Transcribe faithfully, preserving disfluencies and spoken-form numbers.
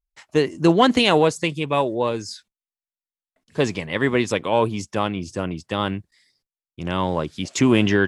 The the one thing I was thinking about was, because again, everybody's like, oh, he's done, he's done, he's done. You know, like he's too injured.